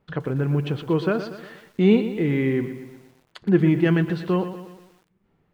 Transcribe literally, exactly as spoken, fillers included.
que aprender muchas cosas y eh, definitivamente esto